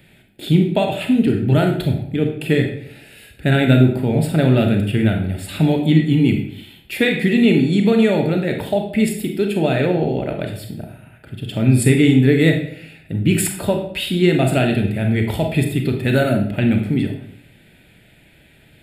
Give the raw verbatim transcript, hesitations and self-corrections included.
김밥 한 줄, 물 한 통 이렇게 배낭에다 넣고 산에 올라가던 기억이 나는군요. 삼오일이 님, 최규진님 이 번이요. 그런데 커피 스틱도 좋아요 라고 하셨습니다. 그렇죠. 전 세계인들에게 믹스커피의 맛을 알려준 대한민국의 커피 스틱도 대단한 발명품이죠.